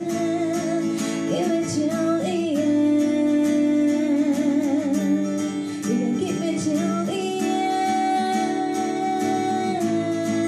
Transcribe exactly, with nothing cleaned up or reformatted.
Give it till the end. You can keep it till the end.